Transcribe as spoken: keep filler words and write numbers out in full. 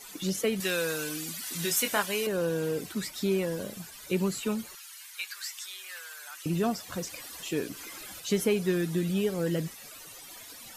j'essaye de, de séparer euh, tout ce qui est euh, émotion et tout ce qui est euh, intelligence presque. Je, j'essaye de, de lire la